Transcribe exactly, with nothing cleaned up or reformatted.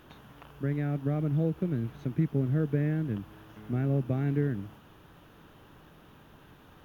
bring out Robin Holcomb and some people in her band, and Milo Binder, and